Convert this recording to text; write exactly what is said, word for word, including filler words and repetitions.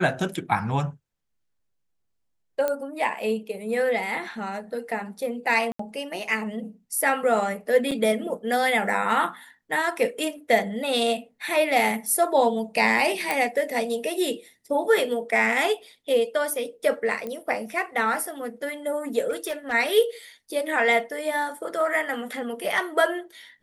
là thích chụp ảnh luôn. Tôi cũng vậy, kiểu như là họ tôi cầm trên tay một cái máy ảnh, xong rồi tôi đi đến một nơi nào đó nó kiểu yên tĩnh nè, hay là xô bồ một cái, hay là tôi thấy những cái gì thú vị một cái, thì tôi sẽ chụp lại những khoảnh khắc đó, xong rồi tôi lưu giữ trên máy, trên hoặc là tôi uh, photo ra làm thành một cái album.